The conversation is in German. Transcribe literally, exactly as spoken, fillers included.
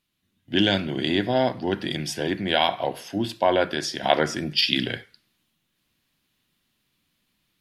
Villanueva wurde im selben Jahr auch Fußballer des Jahres in Chile.